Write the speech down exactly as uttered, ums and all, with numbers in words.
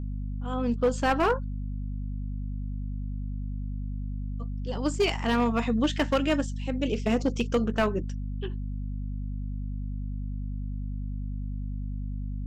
اه من فوق سبعة. لا بصي انا ما بحبوش كفرجة، بس بحب الافيهات والتيك توك بتاعه جدا.